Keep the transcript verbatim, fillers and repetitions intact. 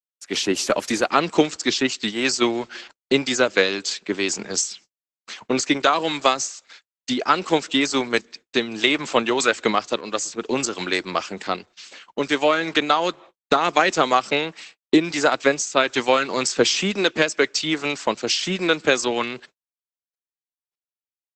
Geschichte, auf diese Ankunftsgeschichte Jesu in dieser Welt gewesen ist. Und es ging darum, was die Ankunft Jesu mit dem Leben von Josef gemacht hat und was es mit unserem Leben machen kann. Und wir wollen genau da weitermachen in dieser Adventszeit. Wir wollen uns verschiedene Perspektiven von verschiedenen Personen